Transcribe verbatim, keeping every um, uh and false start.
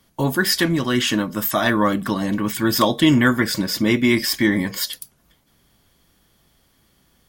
Overstimulation of the thyroid gland with resulting nervousness may be experienced.